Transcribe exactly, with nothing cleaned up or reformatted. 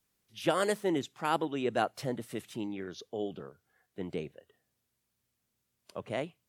Jonathan is probably about ten to fifteen years older than David. Okay?